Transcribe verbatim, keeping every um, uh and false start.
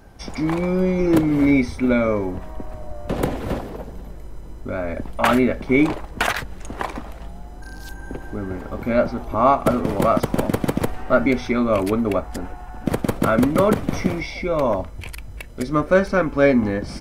extremely slow. Right, oh, I need a key. Wait a minute, okay, that's a part. I don't know what that's for. Might be a shield or a wonder weapon. I'm not too sure. This is my first time playing this.